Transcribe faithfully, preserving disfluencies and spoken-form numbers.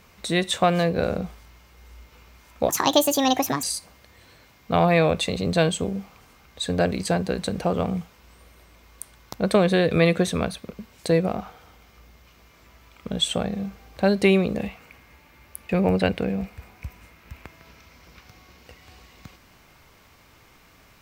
直接穿那个，哇！唱 A K 四七 Merry Christmas， 然后还有潜行战术、圣诞礼战的整套装。那重点是 Merry Christmas 这一把蛮帅的，他是第一名的，全攻战队哦。